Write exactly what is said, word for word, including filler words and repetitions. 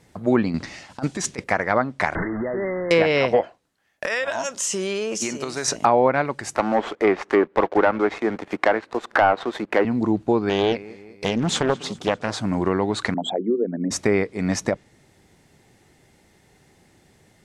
bullying. Antes te cargaban carrilla y se acabó. Era, ¿no? Sí, sí. Y entonces sí. ahora lo que estamos este, procurando es identificar estos casos y que hay un grupo de eh, no solo psiquiatras o neurólogos que nos ayuden en este, en este